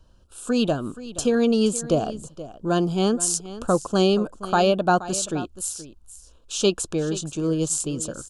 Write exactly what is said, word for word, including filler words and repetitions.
Freedom, tyranny's dead. Run hence, proclaim, cry it about the streets. Shakespeare's Julius Caesar.